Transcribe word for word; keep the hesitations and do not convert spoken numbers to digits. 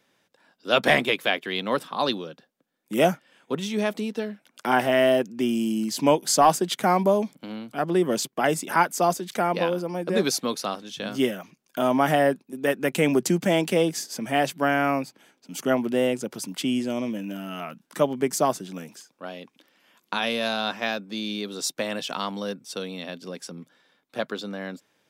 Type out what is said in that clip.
The Pancake Factory in North Hollywood. Yeah. What did you have to eat there? I had the smoked sausage combo, mm-hmm. I believe, or spicy hot sausage combo yeah. or something like that. I believe it's smoked sausage, yeah. Yeah. Um, I had, that, that came with two pancakes, some hash browns, some scrambled eggs. I put some cheese on them, and uh, a couple big sausage links. Right. I uh, had the, it was a Spanish omelet, so you know, it had like some peppers in there. And